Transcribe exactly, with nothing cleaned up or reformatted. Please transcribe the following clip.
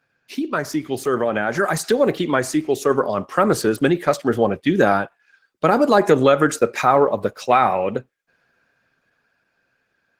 keep my S Q L Server on Azure. I still want to keep my S Q L Server on premises. Many customers want to do that, but I would like to leverage the power of the cloud